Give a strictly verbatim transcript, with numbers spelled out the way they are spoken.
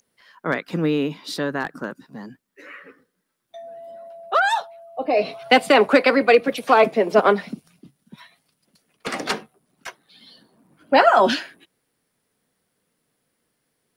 All right, can we show that clip, Ben? Oh! Okay, that's them. Quick, everybody put your flag pins on. Well.